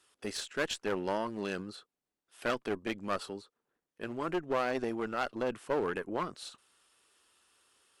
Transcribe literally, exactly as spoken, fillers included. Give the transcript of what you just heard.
They stretched their long limbs, felt their big muscles, and wondered why they were not led forward at once.